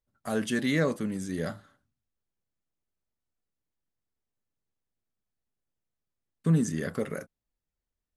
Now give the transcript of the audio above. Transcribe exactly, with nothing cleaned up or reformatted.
Algeria o Tunisia? Tunisia, corretto.